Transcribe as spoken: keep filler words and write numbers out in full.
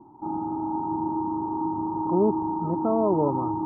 Клуб металлолома.